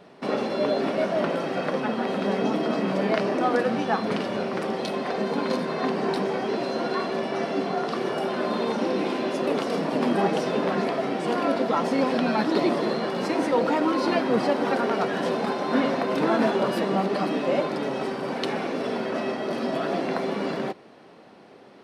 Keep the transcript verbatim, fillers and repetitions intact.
No, velocità.ちょっと遊び始めました。先生お買い物しないとおっしゃってた方がね、なんだろう、そんなの買って。